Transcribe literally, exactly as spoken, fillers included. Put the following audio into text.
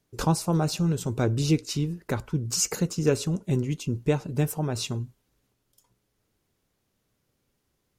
Ces transformations ne sont pas bijectives car toute discrétisation induit une perte d'information.